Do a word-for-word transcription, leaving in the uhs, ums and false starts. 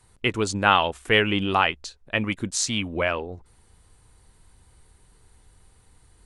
It was now fairly light, and we could see well.